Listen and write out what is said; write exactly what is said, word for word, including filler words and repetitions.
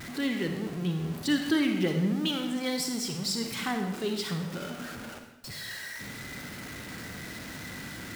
对人民，就是对人命这件事情是看非常的